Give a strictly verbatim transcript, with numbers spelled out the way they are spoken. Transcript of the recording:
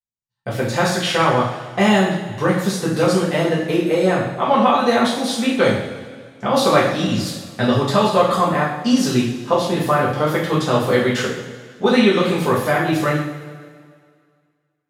a fantastic shower, and breakfast that doesn't end at eight a.m. I'm on holiday, I'm still sleeping. I also like ease, and the Hotels dot com app easily helps me to find a perfect hotel for every trip. Whether you're looking for a family-friendly